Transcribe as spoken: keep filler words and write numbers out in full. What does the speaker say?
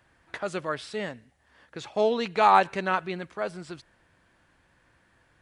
because of our sin. Because holy God cannot be in the presence of sin.